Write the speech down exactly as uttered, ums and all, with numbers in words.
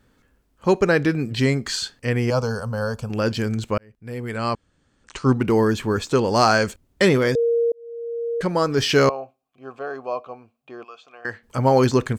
Hoping I didn't jinx any other American legends by naming off troubadours who are still alive. Anyways, come on the show. You're very welcome, dear listener. I'm always looking